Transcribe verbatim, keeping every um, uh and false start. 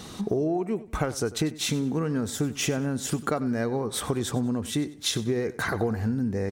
오육팔사 제 친구는요 술 취하면 술값 내고 소리 소문 없이 집에 가곤 했는데